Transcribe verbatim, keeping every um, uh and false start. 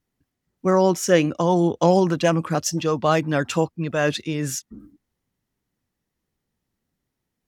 we're all saying, oh, all the Democrats and Joe Biden are talking about is